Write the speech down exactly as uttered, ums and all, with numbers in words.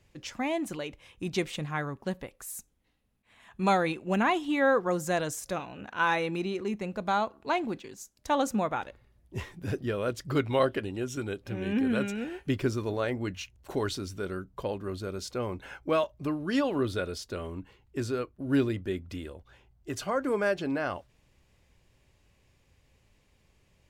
translate Egyptian hieroglyphics. Murray, when I hear Rosetta Stone, I immediately think about languages. Tell us more about it. Yeah, that's good marketing, isn't it, Tamika? Mm-hmm. That's because of the language courses that are called Rosetta Stone. Well, the real Rosetta Stone is a really big deal. It's hard to imagine now.